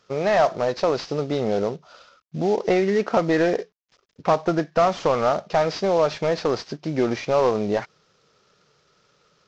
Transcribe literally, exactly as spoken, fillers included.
ne yapmaya çalıştığını bilmiyorum. Bu evlilik haberi patladıktan sonra kendisine ulaşmaya çalıştık ki görüşünü alalım diye.